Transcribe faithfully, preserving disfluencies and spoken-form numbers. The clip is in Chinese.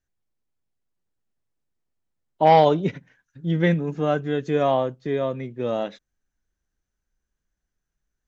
哦，一一杯浓缩就就要就要那个